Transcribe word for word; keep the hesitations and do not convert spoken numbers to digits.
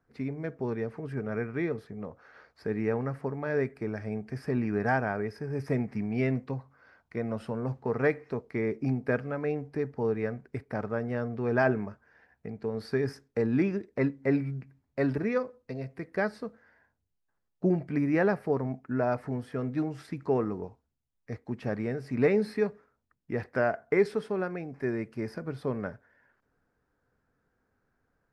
sí me podría funcionar el río, sino sería una forma de que la gente se liberara a veces de sentimientos que no son los correctos, que internamente podrían estar dañando el alma. Entonces, el, li- el, el, el río, en este caso, cumpliría la, form- la función de un psicólogo. Escucharía en silencio y hasta eso solamente de que esa persona